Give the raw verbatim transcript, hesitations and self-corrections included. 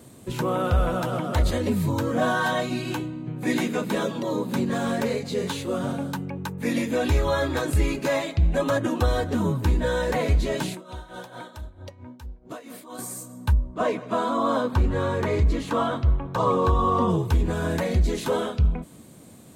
Acha nifurahi, vilivyo vyangu vinarejeshwa, vilivyoliwa na nzige na madumadu vinarejeshwa, by force, by power vinarejeshwa, oh vinarejeshwa.